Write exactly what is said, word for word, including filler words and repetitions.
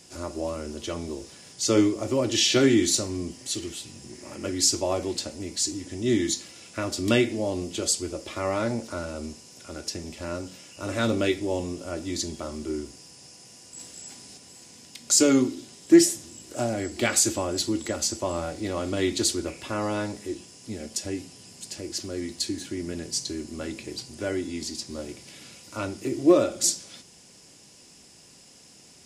hardwire in the jungle. So I thought I'd just show you some sort of maybe survival techniques that you can use, how to make one just with a parang um, and a tin can, and how to make one uh, using bamboo. So this uh, gasifier, this wood gasifier, you know, I made just with a parang. It, you know, take, takes maybe two, three minutes to make it. It's very easy to make, and it works.